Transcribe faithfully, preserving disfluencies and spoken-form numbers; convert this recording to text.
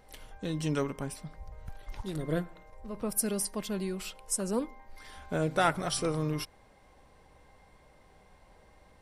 Dzień dobry Państwu. Dzień dobry. Woprawcy rozpoczęli już sezon? E, tak, nasz sezon już